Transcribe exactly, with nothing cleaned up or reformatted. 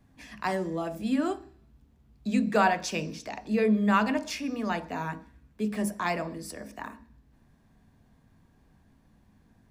I love you. You gotta change that. You're not gonna treat me like that because I don't deserve that.